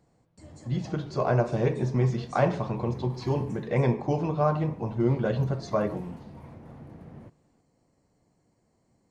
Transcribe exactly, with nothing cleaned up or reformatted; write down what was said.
Dies führt zu einer verhältnismäßig einfachen Konstruktion mit engen Kurvenradien und höhengleichen Verzweigungen.